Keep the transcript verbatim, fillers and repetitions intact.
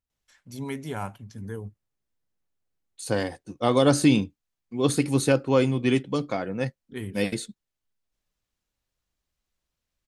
de imediato, entendeu? Certo. Agora sim, você que você atua aí no direito bancário, né? Não Isso. é isso?